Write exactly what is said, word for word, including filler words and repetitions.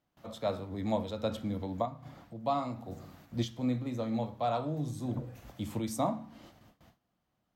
No caso, o imóvel já está disponível pelo banco, o banco disponibiliza o imóvel para uso e fruição.